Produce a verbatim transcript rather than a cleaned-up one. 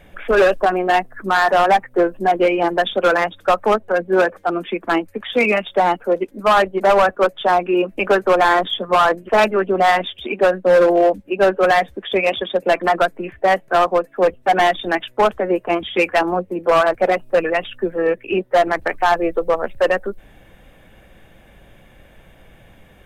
fölött, aminek már a legtöbb megye ilyen besorolást kapott, a zöld tanúsítvány szükséges, tehát hogy vagy beoltottsági igazolás, vagy felgyógyulást igazoló igazolás szükséges, esetleg negatív teszt ahhoz, hogy bemelsenek sporttevékenységre, moziba, keresztelő esküvők, éttermekbe, kávézóba vagy szeretut.